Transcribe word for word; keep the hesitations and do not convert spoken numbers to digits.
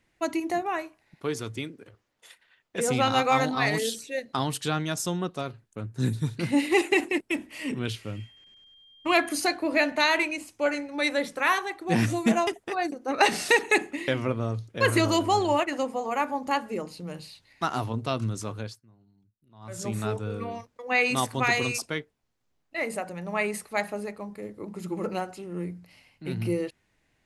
O Tinta vai. Pois, ao Tinta. É Ele assim, já anda há, agora, há, não há é? uns, Desse jeito. há uns que já ameaçam matar. Pronto. Mas pronto. Não é por se acorrentarem e se porem no meio da estrada que vão resolver alguma coisa, tá bem? É verdade, é Mas eu verdade, dou é verdade. valor, eu dou valor à vontade deles, mas, Não, à vontade, mas ao resto não, não há mas no assim fundo nada. não, não é Não há isso que ponta por onde vai. se pegue. É exatamente, não é isso que vai fazer com que, com que os governantes e, e Uhum. que